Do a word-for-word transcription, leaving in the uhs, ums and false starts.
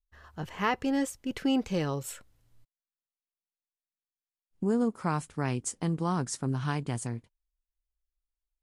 of Happiness Between Tales. Willow Croft writes and blogs from the high desert.